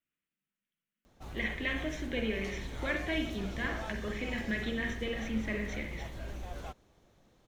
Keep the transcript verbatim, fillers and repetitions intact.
Las plantas superiores, cuarta y quinta, acogen las máquinas de las instalaciones.